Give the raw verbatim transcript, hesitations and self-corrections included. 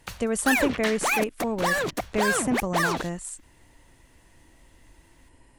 There was something very straightforward, very simple in all this.